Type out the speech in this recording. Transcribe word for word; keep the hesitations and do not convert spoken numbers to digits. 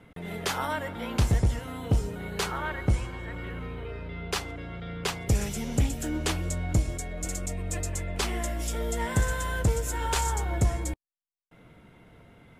And all the things I do, all the things I do. Girl, you made for me. Cause your love is all I need.